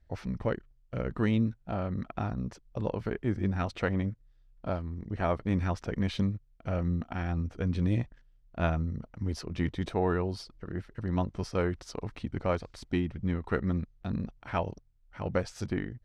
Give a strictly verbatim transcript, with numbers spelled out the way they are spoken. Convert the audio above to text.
often quite uh, green, um, and a lot of it is in-house training. Um, we have an in-house technician um, and engineer, um, and we sort of do tutorials every every month or so to sort of keep the guys up to speed with new equipment and how how best to do